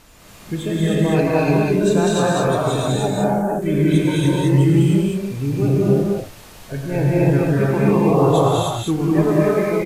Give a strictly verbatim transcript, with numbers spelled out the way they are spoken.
Present your mind inside my consciousness. If you use it, you will. Again, there are people who will never